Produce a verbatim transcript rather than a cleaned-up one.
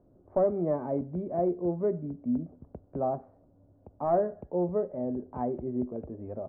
form niya ay di over dt plus r over l I is equal to zero.